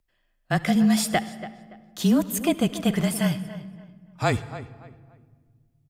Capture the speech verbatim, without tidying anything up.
わかりました。気をつけてきてください。はい。